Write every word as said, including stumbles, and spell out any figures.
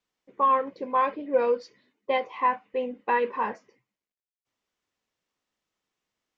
farm-to-market roads that have been bypassed.